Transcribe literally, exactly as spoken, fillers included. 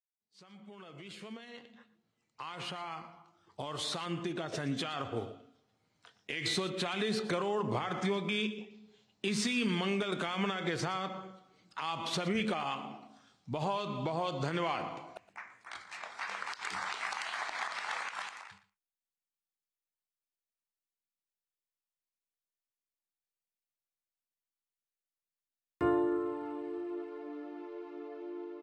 संपूर्ण विश्व में आशा और शांति का संचार हो। एक सौ चालीस करोड़ भारतीयों की इसी मंगल कामना के साथ आप सभी का बहुत बहुत धन्यवाद।